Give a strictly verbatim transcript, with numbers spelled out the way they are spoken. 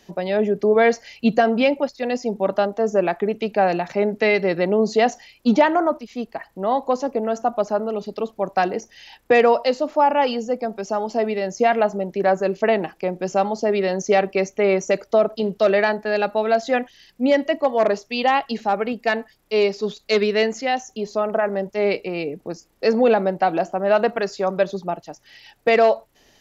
compañeros youtubers y también cuestiones importantes de la crítica de la gente, de denuncias, y ya no notifica, ¿no? Cosa que no está pasando en los otros portales, pero eso fue a raíz de que empezamos a evidenciar las mentiras del Frena, que empezamos a evidenciar que este sector intolerante de la población miente como respira y fabrican eh, sus evidencias y son realmente, eh, pues es muy lamentable, hasta me da depresión ver sus marchas, pero